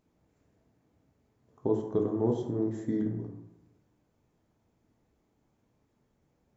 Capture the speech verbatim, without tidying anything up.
оскароносные фильмы